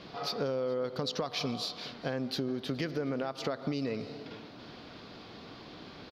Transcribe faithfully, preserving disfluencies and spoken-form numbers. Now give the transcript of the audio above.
uh, constructions and to, to give them an abstract meaning.